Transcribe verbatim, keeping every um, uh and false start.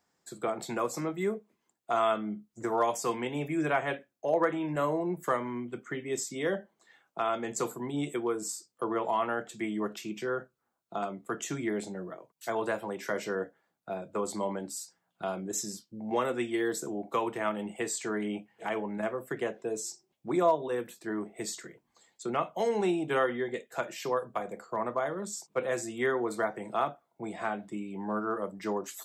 to have gotten to know some of you. Um, there were also many of you that I had already known from the previous year. Um, and so for me, it was a real honor to be your teacher um, for two years in a row. I will definitely treasure uh, those moments. Um, this is one of the years that will go down in history. I will never forget this. We all lived through history. So not only did our year get cut short by the coronavirus, but as the year was wrapping up, we had the murder of George